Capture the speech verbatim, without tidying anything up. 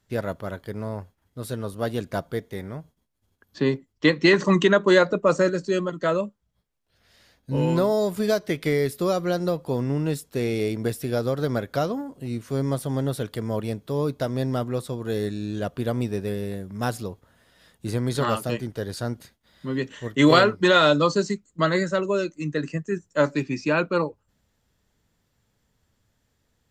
tierra para que no, no se nos vaya el tapete, ¿no? Sí. ¿Tienes con quién apoyarte para hacer el estudio de mercado? ¿O... No, fíjate que estuve hablando con un este investigador de mercado y fue más o menos el que me orientó y también me habló sobre el- la pirámide de Maslow y se me hizo Ah, bastante ok. interesante. Muy bien. Igual, Porque, mira, no sé si manejes algo de inteligencia artificial, pero